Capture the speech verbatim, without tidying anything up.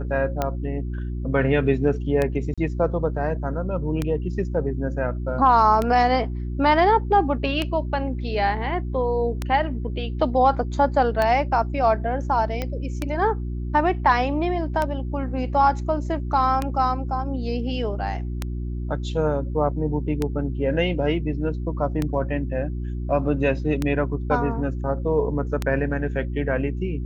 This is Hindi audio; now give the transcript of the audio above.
बताया था आपने, बढ़िया बिजनेस किया है, किसी चीज का तो बताया था ना, मैं भूल गया किस चीज का बिजनेस है आपका। हाँ, मैंने मैंने ना अपना बुटीक ओपन किया है। तो खैर बुटीक तो बहुत अच्छा चल रहा है, काफी ऑर्डर्स आ रहे हैं, तो इसीलिए ना हमें टाइम नहीं मिलता बिल्कुल भी। तो आजकल सिर्फ काम काम काम यही हो रहा है। अच्छा, तो आपने बुटीक ओपन किया? नहीं भाई, बिजनेस तो काफी इम्पोर्टेंट है। अब जैसे मेरा खुद का हाँ। बिजनेस था, तो मतलब पहले मैंने फैक्ट्री डाली थी,